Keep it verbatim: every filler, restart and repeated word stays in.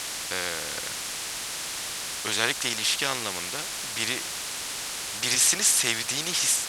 Ee, özellikle ilişki anlamında biri birisini sevdiğini his